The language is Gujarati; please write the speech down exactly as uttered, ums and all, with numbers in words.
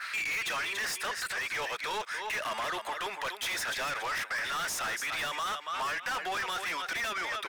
એ જાણીને સ્તબ્ધ થઈ ગયો હતો કે અમારું કુટુંબ પચીસ હજાર વર્ષ પહેલા સાઇબિરિયામાં માલ્ટા બોયમાંથી ઉતરી આવ્યું હતું.